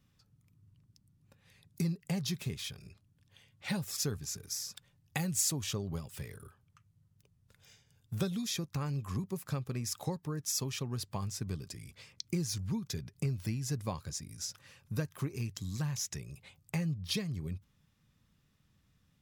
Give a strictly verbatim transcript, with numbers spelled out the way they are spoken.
In education, health services, and social welfare. The Lucio Tan Group of Companies' corporate social responsibility is rooted in these advocacies that create lasting and genuine